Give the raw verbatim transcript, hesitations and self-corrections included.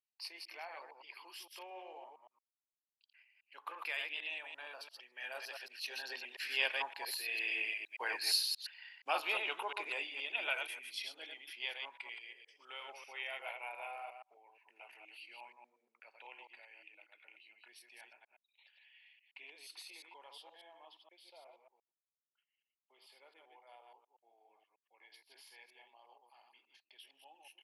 Sí, claro, y justo yo creo que ahí viene una de las primeras definiciones del infierno que se, pues, más bien yo creo que de ahí viene la definición del infierno que luego fue agarrada por la religión católica y la religión cristiana, que es si el corazón era más pesado, pues era devorado por, por este ser llamado Amit, que es un monstruo.